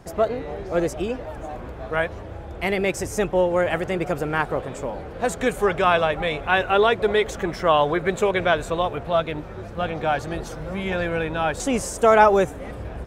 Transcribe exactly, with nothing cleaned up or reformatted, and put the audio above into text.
This button, or this E. Right. And it makes it simple where everything becomes a macro control. That's good for a guy like me. I, I like the mix control. We've been talking about this a lot with plugin plugin guys. I mean, it's really, really nice. So you start out with